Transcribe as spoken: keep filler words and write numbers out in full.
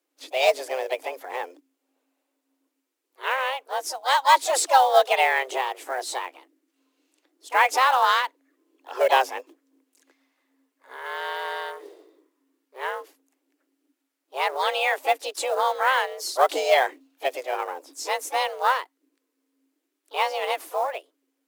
The Edge is going to be the big thing for him. All right, let's let, let's just go look at Aaron Judge for a second. Strikes out a lot. Who doesn't? Uh, no. He had one year, fifty-two home runs. Rookie year, fifty-two home runs. Since then, what? He hasn't even hit forty.